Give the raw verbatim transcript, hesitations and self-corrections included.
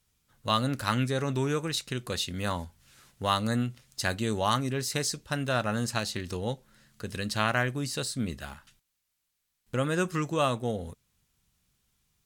왕은 강제로 노역을 시킬 것이며 왕은 자기의 왕위를 세습한다라는 사실도 그들은 잘 알고 있었습니다. 그럼에도 불구하고